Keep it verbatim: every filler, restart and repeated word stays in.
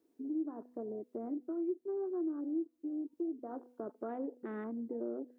की बात कर लेते हैं। तो इसमें मैं बना रही हूँ cute C duck couple and